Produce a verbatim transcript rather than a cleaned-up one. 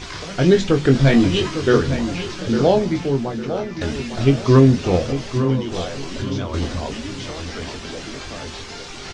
I missed our companionship very much, and long before my long I had grown tall, grown tall, and melancholy.